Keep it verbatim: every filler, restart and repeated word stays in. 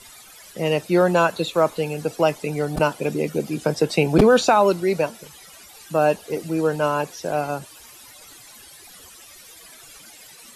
And if you're not disrupting and deflecting, you're not going to be a good defensive team. We were solid rebounding, but it, we were not uh,